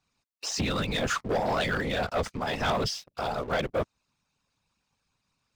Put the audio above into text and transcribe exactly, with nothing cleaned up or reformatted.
ceiling-ish wall area of my house, uh, right above